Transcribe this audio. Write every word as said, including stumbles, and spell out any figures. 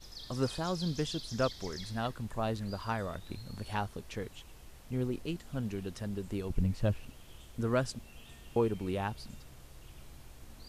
Of the thousand bishops and upwards now comprising the hierarchy of the Catholic Church, nearly eight hundred attended the opening session, the rest unavoidably absent.